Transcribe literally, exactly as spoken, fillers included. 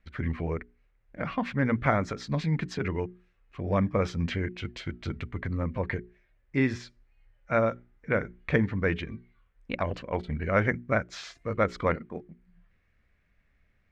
putting forward uh, half a million pounds, that's not inconsiderable for one person to to to, to, to book in their own pocket, is uh, you know, came from Beijing. Yeah. Ultimately, I think that's that's quite important.